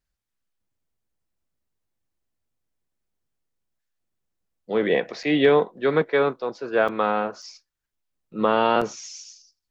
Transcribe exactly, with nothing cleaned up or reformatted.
Muy bien, pues sí, yo, yo me quedo entonces ya más, más